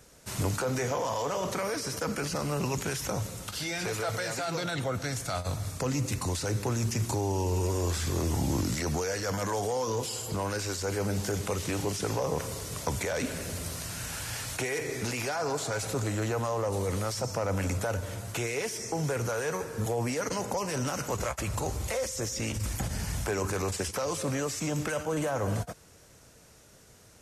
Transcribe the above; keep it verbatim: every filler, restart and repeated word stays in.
Nunca han dejado, ahora otra vez están pensando en el golpe de Estado. ¿Quién Se está pensando en el golpe de Estado? Políticos, hay políticos, que voy a llamarlo godos, no necesariamente del Partido Conservador, aunque hay, que ligados a esto que yo he llamado la gobernanza paramilitar, que es un verdadero gobierno con el narcotráfico, ese sí, pero que los Estados Unidos siempre apoyaron.